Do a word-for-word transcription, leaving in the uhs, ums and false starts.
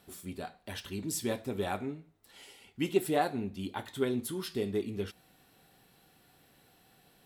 wieder erstrebenswerter werden? Wie gefährden die aktuellen Zustände in der